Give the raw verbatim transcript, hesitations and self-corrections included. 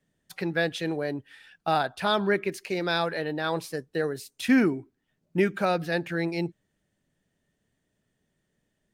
convention when uh, Tom Ricketts came out and announced that there was two new Cubs entering in